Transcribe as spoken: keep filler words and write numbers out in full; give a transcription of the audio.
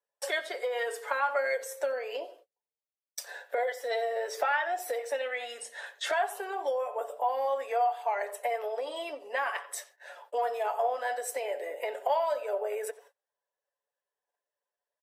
Scripture is Proverbs three, verses five and six, and it reads, "Trust in the Lord with all your heart and lean not on your own understanding. In all your ways